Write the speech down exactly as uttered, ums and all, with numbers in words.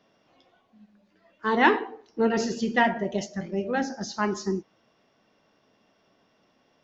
Ara, la necessitat d'aquestes regles es fan sentir.